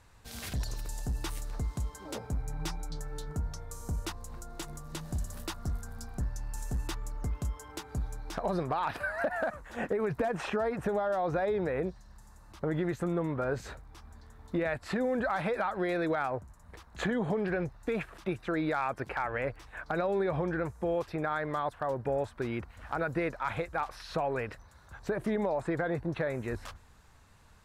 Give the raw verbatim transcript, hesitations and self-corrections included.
That wasn't bad. It was dead straight to where I was aiming. Let me give you some numbers. Yeah, two hundred, I hit that really well. two hundred fifty-three yards of carry and only one hundred forty-nine miles per hour ball speed. And I did, I hit that solid. So a few more, see if anything changes.